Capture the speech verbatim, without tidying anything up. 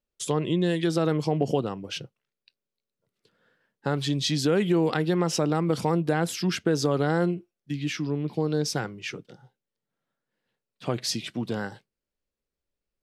داستان اینه یه ذره میخوام با خودم باشه. همچین چیزایی و اگه مثلا بخوان دست روش بذارن دیگه شروع میکنه سمی شدن، تاکسیک بودن،